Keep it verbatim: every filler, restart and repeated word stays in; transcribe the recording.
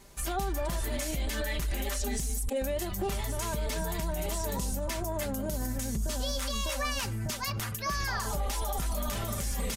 So lovely. Feel like Christmas. Spirit of Christmas. D J Red, let's go.